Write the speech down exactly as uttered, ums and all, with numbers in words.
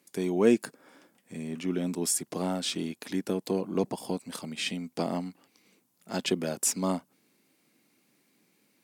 Stay Awake. ג'ולי אנדרוס סיפרה שהיא הקליטה אותו לא פחות מ-חמישים פעם, עד שבעצמה